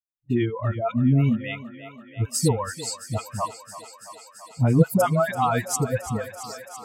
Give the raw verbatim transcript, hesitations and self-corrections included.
to our meaning with source dot com. I lift up my eyes to the hills.